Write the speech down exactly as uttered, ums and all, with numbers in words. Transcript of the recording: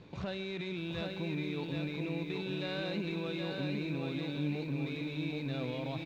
خير لكم يؤمن بالله ويؤمن للمؤمنين ورحمة